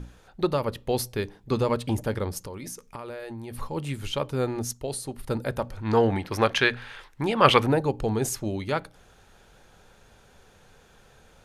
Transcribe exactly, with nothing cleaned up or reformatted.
dodawać posty, dodawać Instagram Stories, ale nie wchodzi w żaden sposób w ten etap know me, to znaczy nie ma żadnego pomysłu, jak